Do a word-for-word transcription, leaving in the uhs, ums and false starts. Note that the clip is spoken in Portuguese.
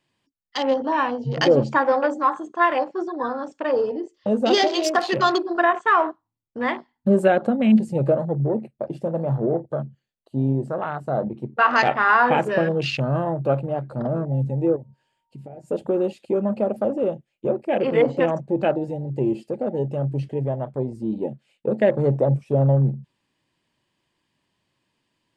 É verdade. A Entendeu? gente tá dando as nossas tarefas humanas para eles e a gente tá Exatamente. ficando com o braçal, né? Exatamente, assim, eu quero um robô que fa estenda minha roupa, que, sei lá, sabe, que Varra a pa passe pano casa. no chão, troque minha cama, entendeu? Que faça essas coisas que eu não quero fazer. Eu quero E perder deixa eu tempo traduzindo um texto, eu quero perder tempo escrevendo a poesia, eu quero perder tempo estudando